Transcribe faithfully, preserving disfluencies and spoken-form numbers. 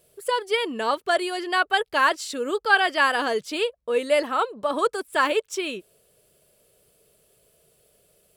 हमसभ जे नव परियोजना पर काज शुरू करय जा रहल छी ओहि लेल हम बहुत उत्साहित छी।